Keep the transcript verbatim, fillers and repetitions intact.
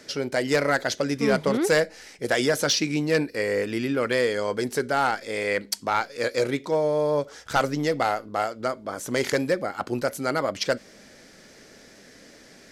tailerrak aspalditi datortze, eta iaz hasi ginen e, Lililore, o behintzet da, e, ba, herriko jardinek, ba, ba, da, ba, zemai jendek, ba, apuntatzen dana, ba, pixkat,